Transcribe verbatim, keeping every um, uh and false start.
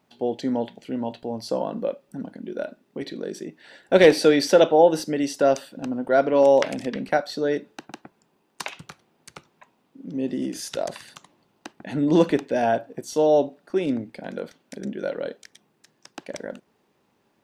multiple, two multiple, three multiple, and so on, but I'm not going to do that. Way too lazy. Okay, so you set up all this MIDI stuff. I'm going to grab it all and hit encapsulate. MIDI stuff. And look at that. It's all clean, kind of. I didn't do that right. Okay, I grab it.